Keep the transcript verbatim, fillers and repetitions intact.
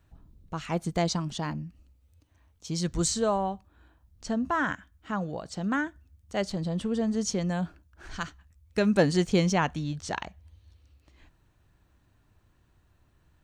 把孩子带上山。其实不是哦，陈爸和我陈妈在晨晨出生之前呢，哈，根本是天下第一宅。